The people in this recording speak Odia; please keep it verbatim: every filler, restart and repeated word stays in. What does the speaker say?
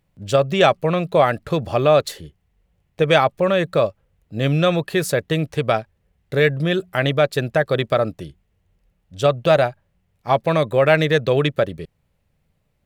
ଯଦି ଆପଣଙ୍କ ଆଣ୍ଠୁ ଭଲ ଅଛି, ତେବେ ଆପଣ ଏକ ନିମ୍ନମୁଖୀ ସେଟିଂ ଥିବା ଟ୍ରେଡ୍‌ମିଲ୍ ଆଣିବା ଚିନ୍ତା କରିପାରନ୍ତି, ଯଦ୍ୱାରା ଆପଣ ଗଡ଼ାଣିରେ ଦୌଡ଼ିପାରିବେ ।